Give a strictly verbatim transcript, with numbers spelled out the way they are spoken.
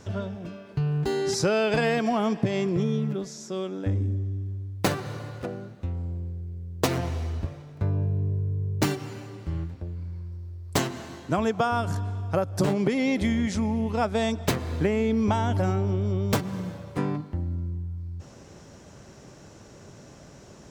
serait moins pénible au soleil. Dans les bars à la tombée du jour avec les marins.